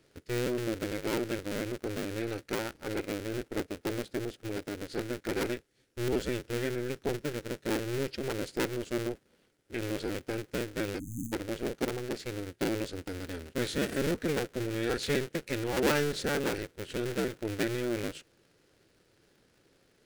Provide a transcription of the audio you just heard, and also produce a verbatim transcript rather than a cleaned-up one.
Ustedes, los delegados del gobierno, cuando vienen acá a las reuniones para tratar temas como la transversal del Carare, no se incluyen en el compra. Yo creo que hay mucho malestar, no solo en los habitantes de la hermosa Bucaramanga, sino en todos los santandereanos. Pues eh, es lo que la comunidad siente, que no avanza la ejecución del convenio de los